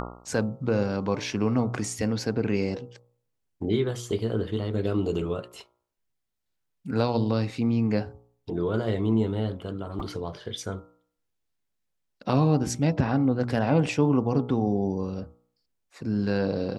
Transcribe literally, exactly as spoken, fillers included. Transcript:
ساب آه، برشلونة، وكريستيانو ساب الريال. ليه بس كده؟ ده في لعيبة جامدة دلوقتي. لا والله، في مين جه؟ الولا يمين يامال ده اللي عنده سبعتاشر سنة. اه، ده سمعت عنه، ده كان عامل شغل برضو آه، في ال